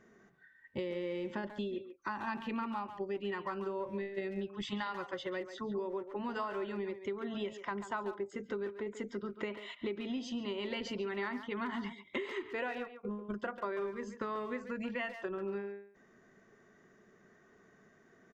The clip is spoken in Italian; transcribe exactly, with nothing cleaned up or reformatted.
E infatti anche mamma poverina, quando mi cucinava e faceva il sugo col pomodoro, io mi mettevo lì e scansavo pezzetto per pezzetto tutte le pellicine e lei ci rimaneva anche male però io purtroppo avevo questo, questo difetto, non